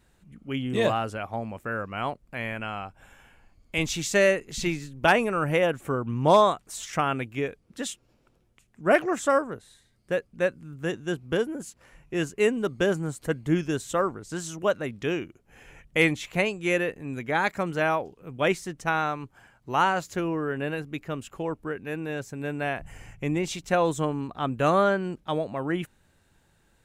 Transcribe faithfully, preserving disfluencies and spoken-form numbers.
we utilize yeah. at home a fair amount. And uh, and she said she's banging her head for months trying to get just regular service. That, that that this business is in the business to do this service. This is what they do. And she can't get it, and the guy comes out, wasted time, lies to her, and then it becomes corporate, and then this, and then that. And then she tells him, I'm done, I want my refund.